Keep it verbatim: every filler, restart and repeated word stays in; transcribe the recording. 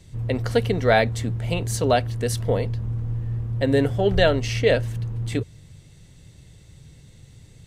and click and drag to paint select this point, and then hold down Shift to